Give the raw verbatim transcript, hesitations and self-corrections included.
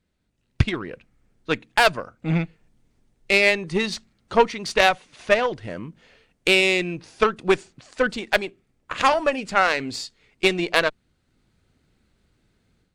Period. Like, ever. Mm-hmm. And his coaching staff failed him in thir- with thirteen. I mean, how many times in the N F L